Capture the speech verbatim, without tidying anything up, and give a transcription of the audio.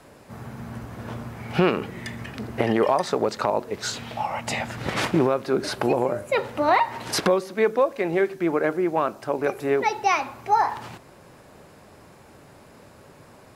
Hmm. And you're also what's called explorative. You love to explore. Is this a book? It's supposed to be a book, and here it could be whatever you want. Totally up to you. It's like that book.